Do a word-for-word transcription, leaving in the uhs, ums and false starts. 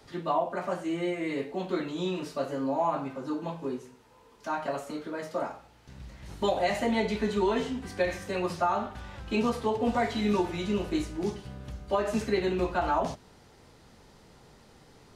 tribal para fazer contorninhos, fazer nome, fazer alguma coisa, tá? Que ela sempre vai estourar. Bom, essa é a minha dica de hoje, espero que vocês tenham gostado. Quem gostou, compartilhe meu vídeo no Facebook, pode se inscrever no meu canal.